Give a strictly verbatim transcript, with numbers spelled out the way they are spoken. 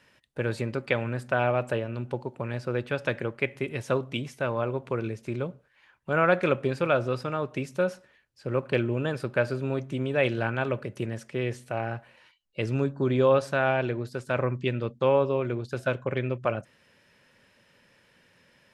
pero siento que aún está batallando un poco con eso. De hecho, hasta creo que ti- es autista o algo por el estilo. Bueno, ahora que lo pienso, las dos son autistas, solo que Luna en su caso es muy tímida y Lana lo que tiene es que está, es muy curiosa, le gusta estar rompiendo todo, le gusta estar corriendo para